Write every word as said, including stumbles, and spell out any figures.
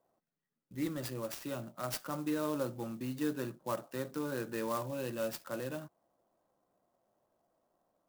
Dime, Sebastián, ¿has cambiado las bombillas del cuarteto de debajo de la escalera?